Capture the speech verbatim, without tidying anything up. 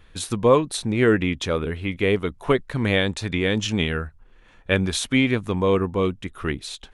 As the boats neared each other, he gave a quick command to the engineer, and the speed of the motorboat decreased.